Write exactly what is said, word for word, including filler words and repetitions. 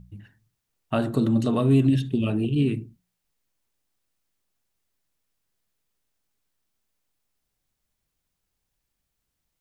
आजकल तो मतलब अवेयरनेस तो आ गई है।